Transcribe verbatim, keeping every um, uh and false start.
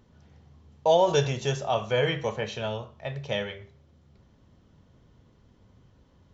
All the teachers are very professional and caring.